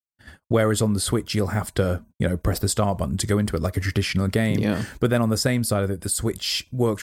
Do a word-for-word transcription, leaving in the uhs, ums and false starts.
Whereas on the Switch, you'll have to, you know, press the start button to go into it like a traditional game. Yeah. But then on the same side of it, the Switch works